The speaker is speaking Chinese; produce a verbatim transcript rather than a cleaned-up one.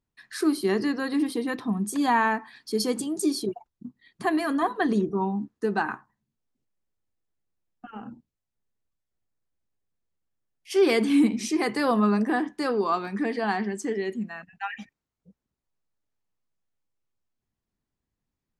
数学最多就是学学统计啊，学学经济学，它没有那么理工，对吧？嗯，是也挺，是也对我们文科，对我文科生来说，确实也挺难的。